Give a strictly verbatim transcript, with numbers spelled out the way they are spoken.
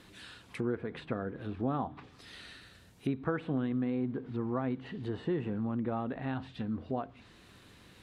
terrific start as well. He personally made the right decision when God asked him what